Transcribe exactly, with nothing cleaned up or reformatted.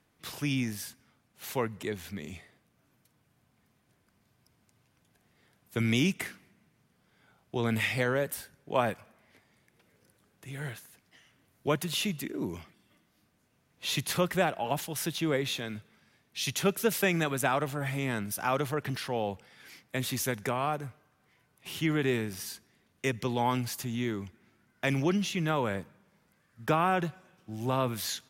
please forgive me. The meek will inherit what? The earth. What did she do? She took that awful situation. She took the thing that was out of her hands, out of her control, and she said, God, here it is. It belongs to you. And wouldn't you know it, God loves